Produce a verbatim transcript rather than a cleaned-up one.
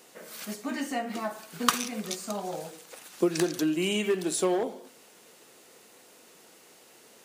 Does Buddhism have believe in the soul? Buddhism believe in the soul?